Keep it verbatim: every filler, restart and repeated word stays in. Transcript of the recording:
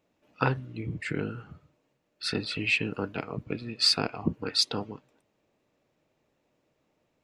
Unusual sensation on the opposite side of my stomach.